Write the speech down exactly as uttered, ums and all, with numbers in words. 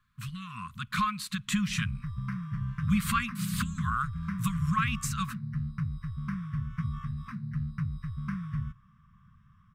Law, the Constitution. We fight for the rights of